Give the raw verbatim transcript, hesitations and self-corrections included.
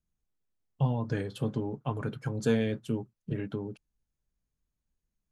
어 네. 저도 아무래도 경제 쪽 일도